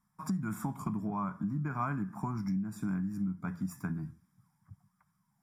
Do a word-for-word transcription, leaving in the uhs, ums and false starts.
Parti de centre droit libéral et proche du nationalisme pakistanais.